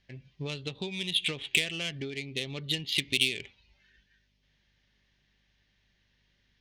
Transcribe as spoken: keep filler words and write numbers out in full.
was the Home Minister of Kerala during the emergency period.